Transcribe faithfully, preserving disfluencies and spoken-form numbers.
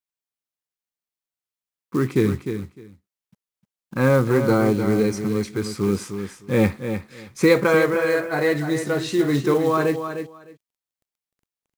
Por quê? Por quê? É verdade, é verdade, são duas pessoas. É, é. Você ia para a área administrativa, então a área